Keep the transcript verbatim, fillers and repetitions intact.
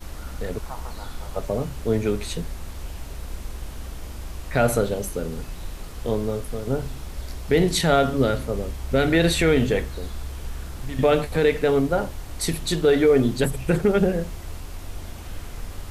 E, bu kafa tasarımda falan oyunculuk için. Kas ajanslarına. Ondan sonra beni çağırdılar falan. Ben bir ara şey oynayacaktım. Bir banka reklamında çiftçi dayı oynayacaktım.